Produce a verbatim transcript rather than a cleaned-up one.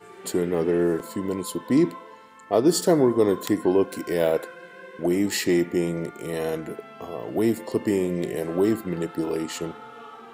to another few minutes with Beep. Uh, this time we're going to take a look at wave shaping and uh, wave clipping and wave manipulation